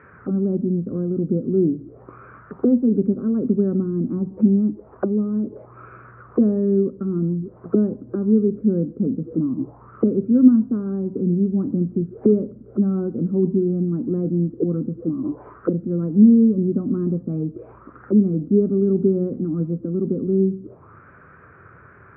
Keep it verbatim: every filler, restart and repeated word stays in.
my leggings are a little bit loose, especially because I like to wear mine as pants a lot. So, um, but I really could take the small. So if you're my size and you want them to fit snug and hold you in like leggings, order the small. But if you're like me and you don't mind if they, you know, give a little bit and or just a little bit loose,